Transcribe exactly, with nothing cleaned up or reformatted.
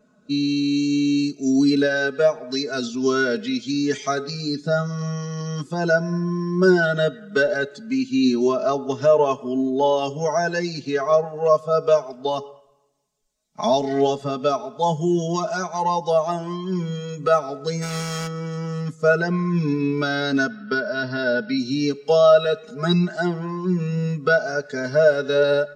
إلى بعض أزواجه حديثا فلما نبأت به وأظهره الله عليه عرف بعضه عرف بعضه وأعرض عن بعض فلما نبأها به قالت من أنبأك هذا